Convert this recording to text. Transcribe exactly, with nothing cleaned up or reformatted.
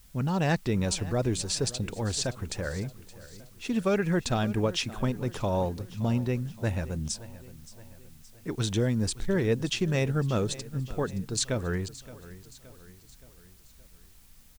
When not acting as her brother's assistant or a secretary, she devoted her time to what she quaintly called minding the heavens. It was during this period that she made her most important discoveries.